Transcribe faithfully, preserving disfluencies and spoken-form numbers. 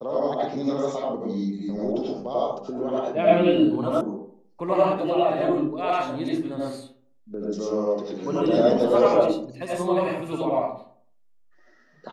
طالما معاك اتنين راس حربة بي- بيموتوا في بعض، كل واحد يعمل منافسه، كل واحد بيطلع يعمل بقى عشان يثبت نفسه. بالظبط كده. كل انت انت الاتنين بصراحه دلوقتي بتحس ان هم بيحفزوا بعض.